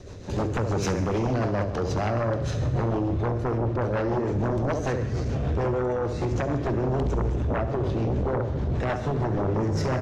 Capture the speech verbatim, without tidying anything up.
Fiestas decembrinas, las posadas, el encuentro de Grupo Reyes, no, no sé, pero sí estamos teniendo entre cuatro o cinco casos de violencia